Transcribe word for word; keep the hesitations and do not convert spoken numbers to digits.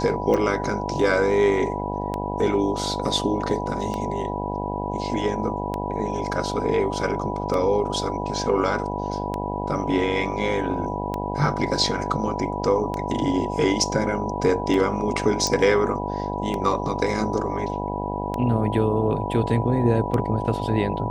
ser por la cantidad de, de luz azul que están ingiri- ingiriendo. En el caso de usar el computador, usar mucho el celular, también el, las aplicaciones como TikTok y, e Instagram te activan mucho el cerebro y no, no te dejan dormir. No, yo, yo tengo una idea de por qué me está sucediendo.